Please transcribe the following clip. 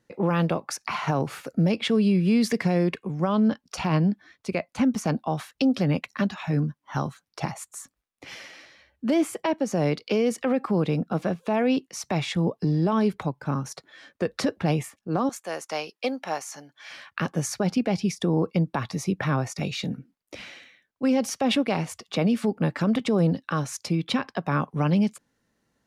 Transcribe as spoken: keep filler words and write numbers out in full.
Randox Health. Make sure you use the code run ten to get ten percent off in-clinic and home health tests. This episode is a recording of a very special live podcast that took place last Thursday in person at the Sweaty Betty store in Battersea Power Station. We had special guest Jenny Faulkner come to join us to chat about running a